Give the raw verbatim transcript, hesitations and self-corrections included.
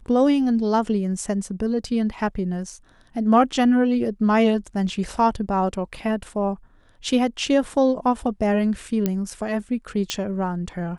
glowing and lovely in sensibility and happiness, and more generally admired than she thought about or cared for, she had cheerful or forbearing feelings for every creature around her.